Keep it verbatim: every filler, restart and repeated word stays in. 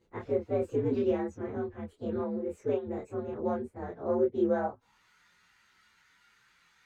after the first two hundred yards, my umpire came on with a swing that told me at once that all would be well.